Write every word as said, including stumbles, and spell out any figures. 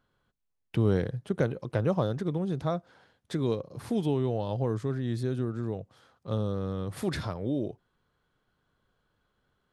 对，就感觉感觉好像这个东西它这个副作用啊，或者说是一些就是这种呃副产物，